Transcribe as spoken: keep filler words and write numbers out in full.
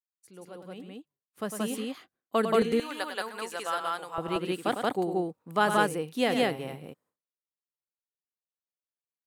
لغت میں فصیح اور دلو لکھنؤ کی زبان و محاورے کے فرق کو واضح کیا گیا ہے۔